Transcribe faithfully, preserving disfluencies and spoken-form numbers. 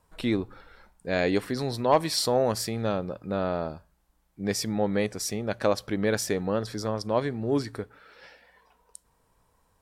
aquilo. É, e eu fiz uns nove sons, assim, na, na, nesse momento, assim, naquelas primeiras semanas, fiz umas nove músicas.